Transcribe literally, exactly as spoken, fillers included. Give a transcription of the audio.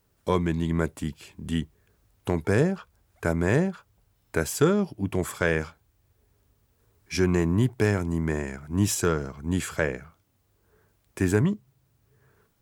Homme énigmatique dit « Ton père, ta mère, ta sœur ou ton frère ?» Je n'ai ni père ni mère, ni sœur, ni frère. Tes amis ?